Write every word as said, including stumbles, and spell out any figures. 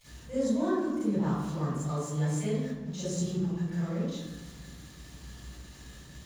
There's one good thing about Florence, Elsie, I said, just to keep up her courage.